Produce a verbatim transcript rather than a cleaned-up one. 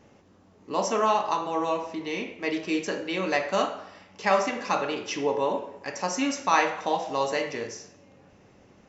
Loceryl Amorolfine Medicated Nail Lacquer Calcium Carbonate Chewable and Tussils five Cough Lozenges